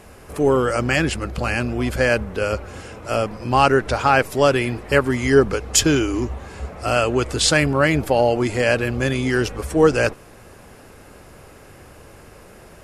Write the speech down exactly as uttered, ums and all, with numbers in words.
For a management plan, we've had uh, uh, moderate to high flooding every year but two, uh, with the same rainfall we had in many years before that.